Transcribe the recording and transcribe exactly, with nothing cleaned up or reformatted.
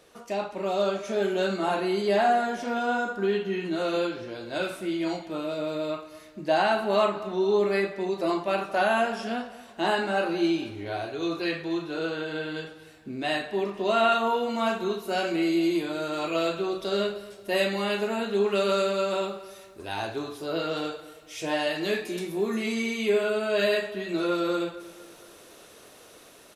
Qu'approche le mariage, plus d'une jeune fille ont peur d'avoir pour époux en partage un mari jaloux des boudeux. Mais pour toi, ô ma douce amie, redoute tes moindres douleurs. La douce chaîne qui vous lie est une